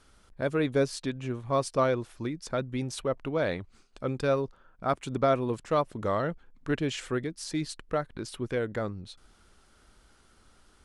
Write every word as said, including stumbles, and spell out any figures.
Every vestige of hostile fleets had been swept away, until, after the Battle of Trafalgar, British frigates ceased practice with their guns.